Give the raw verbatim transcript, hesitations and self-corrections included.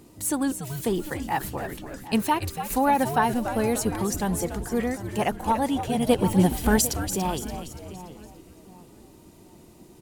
absolute favorite F word. In fact, four out of five employers who post on ZipRecruiter get a quality candidate within the first day.